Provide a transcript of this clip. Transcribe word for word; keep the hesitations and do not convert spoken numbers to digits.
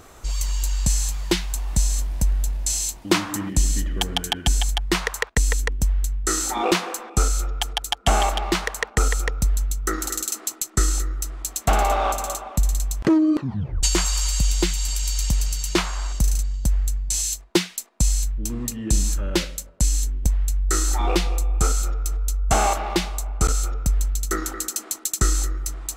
Loopy needs to be terminated. Lugian pet.